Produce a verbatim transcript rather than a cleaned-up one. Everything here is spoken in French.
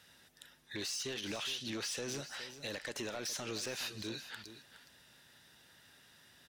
Le siège de l'archidiocèse est la cathédrale Saint-Joseph de